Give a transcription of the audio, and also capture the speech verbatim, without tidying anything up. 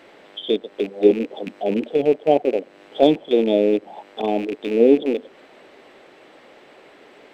so that they wouldn't come onto her property. Thankfully now, um, we've been raising the